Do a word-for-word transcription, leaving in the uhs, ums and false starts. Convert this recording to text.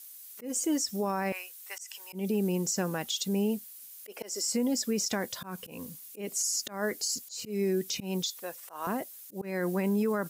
This is why this community means so much to me, because as soon as we start talking, it starts to change the thought where when you are